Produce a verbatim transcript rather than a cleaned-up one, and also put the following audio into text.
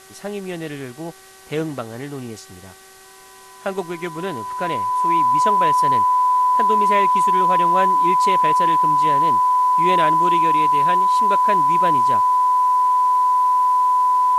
상임위원회를 열고 대응 방안을 논의했습니다. 한국 외교부는 북한의 소위 위성 발사는 탄도미사일 기술을 활용한 일체 발사를 금지하는 유엔 안보리 결의에 대한 심각한 위반이자